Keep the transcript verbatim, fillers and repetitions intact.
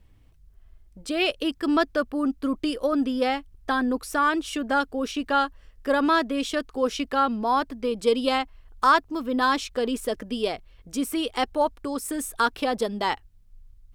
जे इक म्हत्तवपूर्ण त्रुटि होंदी ऐ, तां नुकसानशुदा कोशिका क्रमादेशत कोशिका मौत दे जरियै आत्म विनाश करी सकदी ऐ, जिसी एपोप्टोसिस आखेआ जंदा ऐ।